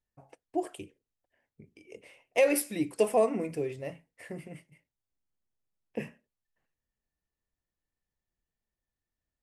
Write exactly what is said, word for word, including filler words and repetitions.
Por quê? Eu explico, tô falando muito hoje, né?